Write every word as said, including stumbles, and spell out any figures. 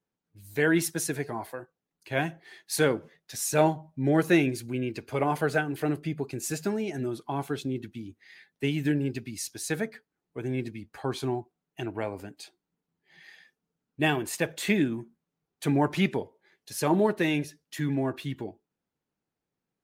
Very specific offer. Okay. So to sell more things, we need to put offers out in front of people consistently. And those offers need to be, they either need to be specific or they need to be personal and relevant. Now in step two, to more people, to sell more things to more people.